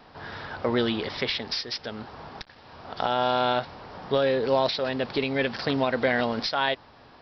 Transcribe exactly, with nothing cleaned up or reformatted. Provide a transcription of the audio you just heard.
a really efficient system. Uh, it'll also end up getting rid of the clean water barrel inside.